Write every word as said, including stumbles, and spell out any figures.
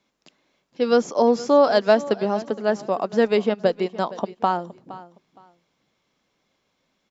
He was also advised to be hospitalized for observation but did not comply.